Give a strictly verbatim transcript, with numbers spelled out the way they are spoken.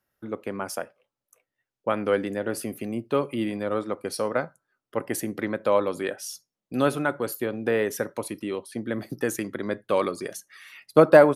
lo que más hay. Cuando el dinero es infinito y dinero es lo que sobra, porque se imprime todos los días. No es una cuestión de ser positivo, simplemente se imprime todos los días. Espero te haya gustado.